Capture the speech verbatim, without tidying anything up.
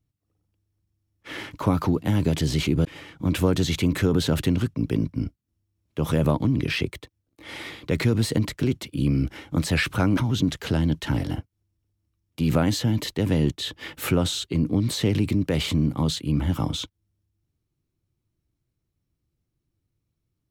Kwaku ärgerte sich über und wollte sich den Kürbis auf den Rücken binden. Doch er war ungeschickt. Der Kürbis entglitt ihm und zersprang tausend kleine Teile. Die Weisheit der Welt floss in unzähligen Bächen aus ihm heraus.